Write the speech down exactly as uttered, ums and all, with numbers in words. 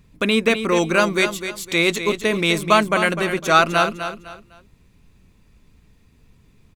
company ਦੇ programme ਵਿੱਚ stage ਉੱਤੇ ਮੇਜ਼ਬਾਨ ਬਣਨ ਦੇ ਵਿਚਾਰ ਨਾਲ